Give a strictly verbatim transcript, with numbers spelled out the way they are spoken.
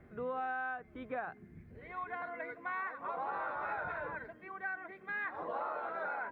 dua, tiga. Setiudarul hikmah. Setiudarul hikmah.